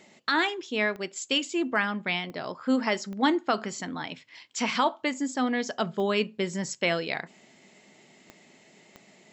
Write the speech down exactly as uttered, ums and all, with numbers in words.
I'm here with Stacey Brown Randall, who has one focus in life: to help business owners avoid business failure.